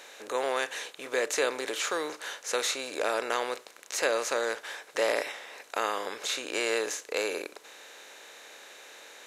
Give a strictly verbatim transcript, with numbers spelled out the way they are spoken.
going. You better tell me the truth. So she, uh, Noma tells her that um, she is a